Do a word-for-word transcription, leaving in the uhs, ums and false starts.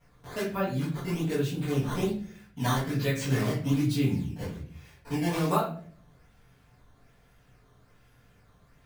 팔팔 이구님께서 신청해주신 마이클 잭슨의 빌리 진. 이 곡은 아마